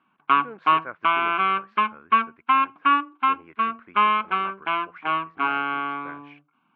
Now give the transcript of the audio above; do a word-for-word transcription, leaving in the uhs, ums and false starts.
You'll set up a dinner here, I suppose, said the Count, when he had completed an elaborate washing of his mangled moustache.